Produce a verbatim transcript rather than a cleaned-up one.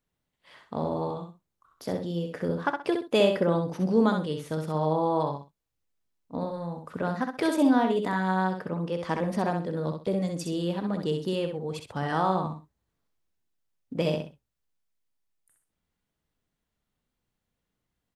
어, 저기 그 학교 때 그런 궁금한 게 있어서, 어, 그런 학교 생활이나 그런 게 다른 사람들은 어땠는지 한번 얘기해 보고 싶어요. 네,